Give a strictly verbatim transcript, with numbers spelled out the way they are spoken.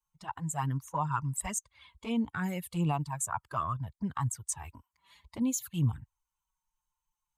an seinem Vorhaben fest, den AfD-Landtagsabgeordneten anzuzeigen. Denise Friemann.